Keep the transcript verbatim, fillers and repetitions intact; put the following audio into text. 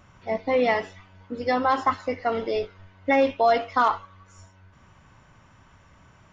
appearance in the Anglo-Saxon comedy "Playboy Cox".